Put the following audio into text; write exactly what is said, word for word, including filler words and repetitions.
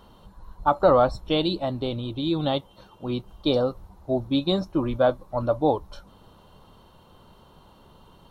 Afterwards, Terry and Danny reunite with Kale, who begins to revive on the boat.